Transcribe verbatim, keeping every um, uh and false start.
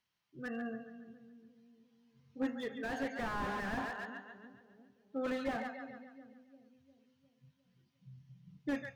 มันมันหยุดราชการนะรู้หรือยังหยุด